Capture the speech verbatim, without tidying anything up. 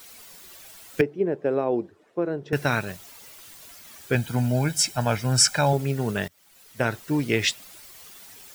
Pe tine te laud fără încetare. Pentru mulți am ajuns ca o minune, dar tu ești